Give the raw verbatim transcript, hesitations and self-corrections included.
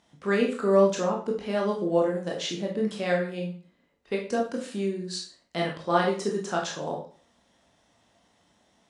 Brave girl dropped the pail of water that she had been carrying, picked up the fuse, and applied it to the touch hole.